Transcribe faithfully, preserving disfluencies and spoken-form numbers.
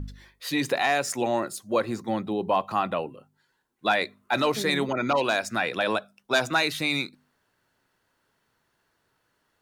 she needs to ask Lawrence what he's going to do about Condola. Like, I know mm-hmm. Shane didn't want to know last night. Like, like last night, Shane